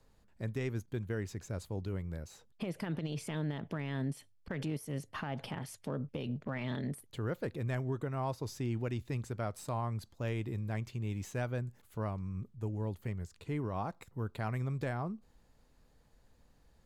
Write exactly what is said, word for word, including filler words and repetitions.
And Dave has been very successful doing this. His company, Sound That Brands, produces podcasts for big brands. Terrific. And then we're going to also see what he thinks about songs played in nineteen eighty-seven from the world famous K-Rock. We're counting them down.